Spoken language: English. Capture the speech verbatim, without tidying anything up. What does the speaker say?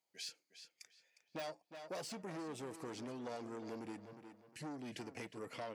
Now, while superheroes are, of course, no longer limited purely to the paper or comic